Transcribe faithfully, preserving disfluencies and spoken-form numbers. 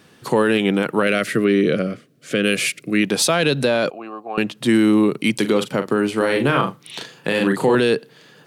recording, and that right after we uh, finished, we decided that we were going to do Eat the Ghost Peppers right now and record it